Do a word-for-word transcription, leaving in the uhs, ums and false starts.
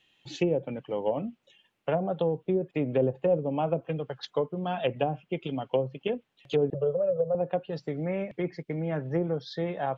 ουσία των εκλογών, πράγμα το οποίο την τελευταία εβδομάδα πριν το πραξικόπημα εντάθηκε, κλιμακώθηκε και την προηγούμενη εβδομάδα κάποια στιγμή υπήρξε και μία δήλωση